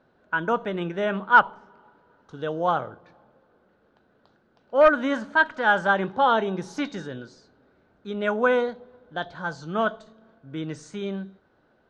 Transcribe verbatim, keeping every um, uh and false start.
and opening them up to the world. All these factors are empowering citizens in a way that has not been seen